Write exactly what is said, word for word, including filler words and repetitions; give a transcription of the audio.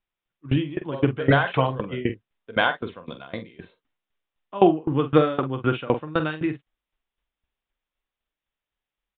Did you get like well, the, the big chunky? The Max is from the nineties. Oh, was the was the show from the nineties?